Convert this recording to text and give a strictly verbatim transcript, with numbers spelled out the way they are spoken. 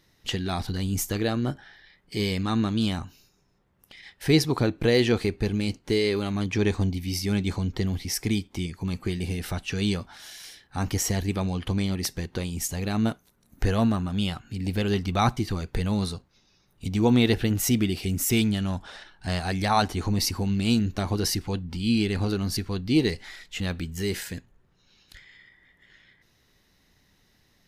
cancellato da Instagram e mamma mia, Facebook ha il pregio che permette una maggiore condivisione di contenuti scritti come quelli che faccio io, anche se arriva molto meno rispetto a Instagram, però mamma mia, il livello del dibattito è penoso e di uomini irreprensibili che insegnano eh, agli altri come si commenta, cosa si può dire, cosa non si può dire, ce ne ha bizzeffe.